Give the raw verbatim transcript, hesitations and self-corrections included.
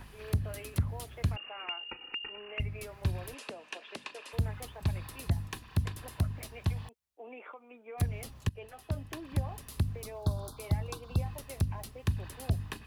Miento de hijo se pasa un nervio muy bonito. Pues esto es una cosa parecida. Es como tener un, un hijo en millones que no son tuyos, pero te da alegría porque has hecho tú.